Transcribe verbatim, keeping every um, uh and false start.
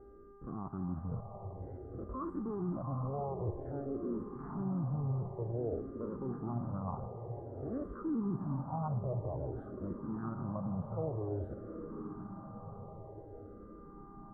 The possibility of a war with China is changing the world, but at least not in Iran. It is creating some odd bedfellows, like American-loving soldiers